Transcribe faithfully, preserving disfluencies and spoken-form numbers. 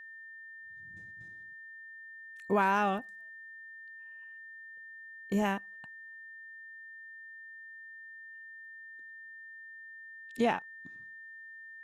Wow. Ja, ja.